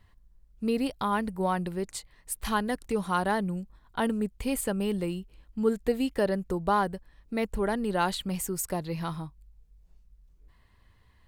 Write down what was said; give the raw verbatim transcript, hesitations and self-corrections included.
ਮੇਰੇ ਆਂਢ ਗੁਆਂਢ ਵਿੱਚ ਸਥਾਨਕ ਤਿਉਹਾਰਾਂ ਨੂੰ ਅਣਮਿੱਥੇ ਸਮੇਂ ਲਈ ਮੁਲਤਵੀ ਕਰਨ ਤੋਂ ਬਾਅਦ ਮੈਂ ਥੋੜ੍ਹਾ ਨਿਰਾਸ਼ ਮਹਿਸੂਸ ਕਰ ਰਿਹਾ ਹਾਂ